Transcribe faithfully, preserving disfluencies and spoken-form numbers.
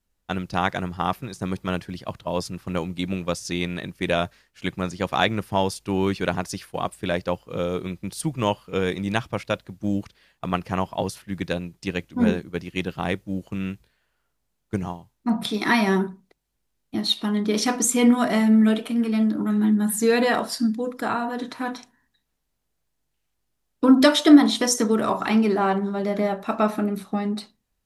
an einem Tag an einem Hafen ist, dann möchte man natürlich auch draußen von der Umgebung was sehen. Entweder schlägt man sich auf eigene Faust durch oder hat sich vorab vielleicht auch äh, irgendeinen Zug noch äh, in die Nachbarstadt gebucht. Aber man kann auch Ausflüge dann direkt über, Hm. über die Reederei buchen. Genau. Okay, ah ja. Ja, spannend. Ja, ich habe bisher nur ähm, Leute kennengelernt oder mein Masseur, der auf so einem Boot gearbeitet hat. Und doch stimmt, meine Schwester wurde auch eingeladen, weil der der Papa von dem Freund